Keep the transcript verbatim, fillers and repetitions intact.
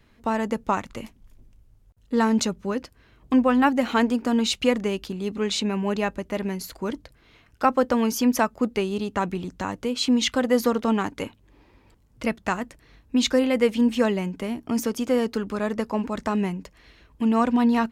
pară departe. La început, un bolnav de Huntington își pierde echilibrul și memoria pe termen scurt, capătă un simț acut de iritabilitate și mișcări dezordonate. Treptat, mișcările devin violente, însoțite de tulburări de comportament, uneori maniacale.